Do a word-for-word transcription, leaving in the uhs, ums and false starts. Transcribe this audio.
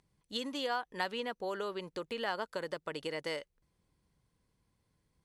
India நவீன போலோவின் தொட்டிலாகக் கருதப்படுகிறது.